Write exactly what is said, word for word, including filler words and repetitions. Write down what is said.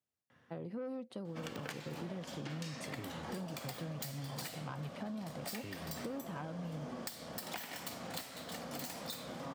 효율적으로 여기를 일할 수 있는지 그런 게 결정이 되는 것 같아요. 마음이 편해야 되고 그 다음이